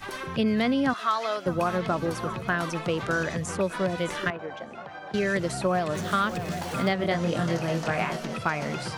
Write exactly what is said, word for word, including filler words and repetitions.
In many a hollow, the water bubbles with clouds of vapor and sulfuretted hydrogen. Here, the soil is hot and evidently underlaid by active fires.